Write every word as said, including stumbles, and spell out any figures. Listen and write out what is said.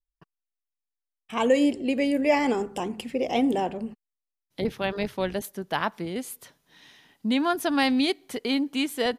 Hallo, liebe Juliana, und danke für die Einladung. Ich freue mich voll, dass du da bist. Nimm uns einmal mit in diese